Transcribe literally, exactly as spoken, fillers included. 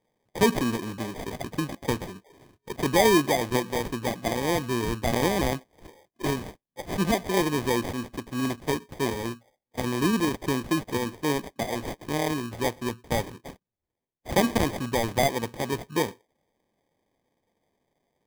coaching that we do for strategic coaching. Today we've got a great guest. We've got Diana Beard. Diana is, she helps organizations to communicate clearly and leaders to increase their influence by a strong executive presence. Sometimes she does that with a published book.